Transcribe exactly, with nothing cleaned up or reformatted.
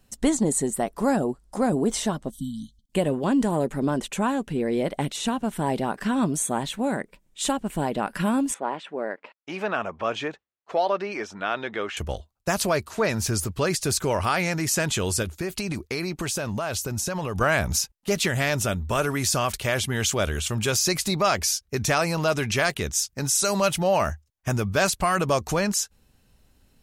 Businesses that grow, grow with Shopify. Get a one dollar per month trial period at shopify.com slash work. Shopify.com slash work. Even on a budget, quality is non-negotiable. That's why Quince is the place to score high-end essentials at fifty to eighty percent less than similar brands. Get your hands on buttery soft cashmere sweaters from just sixty bucks, Italian leather jackets, and so much more. And the best part about Quince?